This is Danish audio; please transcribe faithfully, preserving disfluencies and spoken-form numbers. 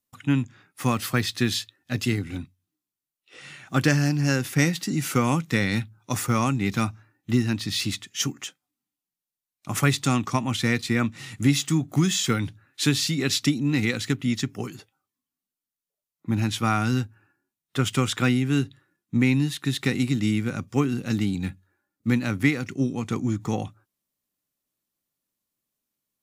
for at fristes af djævlen. Og da han havde fastet i fyrre dage og fyrre nætter, led han til sidst sult. Og fristeren kom og sagde til ham, hvis du er Guds søn, så sig, at stenene her skal blive til brød. Men han svarede, der står skrevet, mennesket skal ikke leve af brød alene, men af hvert ord, der udgår